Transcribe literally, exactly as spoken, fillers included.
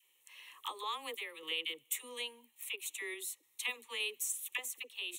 along with their related tooling, fixtures, templates, specifications,